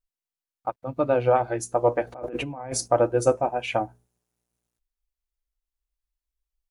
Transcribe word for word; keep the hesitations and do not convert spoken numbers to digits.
A tampa da jarra estava apertada demais para desatarrachar.